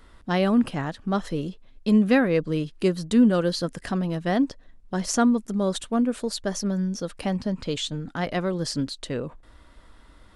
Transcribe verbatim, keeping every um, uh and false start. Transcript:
My own cat, Muffy, invariably gives due notice of the coming event by some of the most wonderful specimens of cantation I ever listened to.